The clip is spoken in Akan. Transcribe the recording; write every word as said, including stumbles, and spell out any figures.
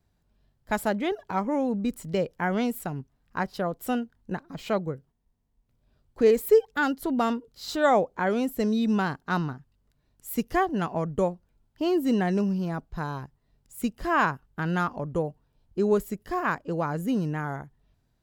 Kasadwen ahorow bi te dɛ awensam, akyerɛwten na ahwɛgor. Kwesi Antobam kyerɛw awensam yi ma ama. Sika na ɔdɔ, henzi na ne ho hia paa. Sika ana ɔdɔ, ɛwɔ sika a ɛwɔ adze nyinara.